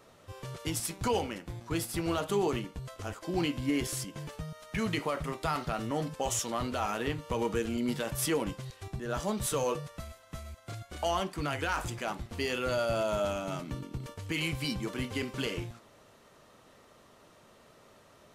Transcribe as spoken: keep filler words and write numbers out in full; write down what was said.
E siccome questi emulatori, alcuni di essi più di quattrocentottanta non possono andare proprio per limitazioni della console, ho anche una grafica per, uh, per il video, per il gameplay.